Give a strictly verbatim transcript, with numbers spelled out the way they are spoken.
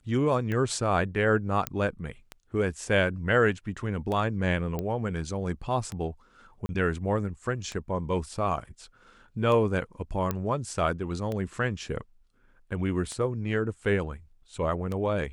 You on your side dared not let me, who had said marriage between a blind man and a woman is only possible when there is more than friendship on both sides. Know that upon one side there was only friendship, and we were so near to failing, so I went away.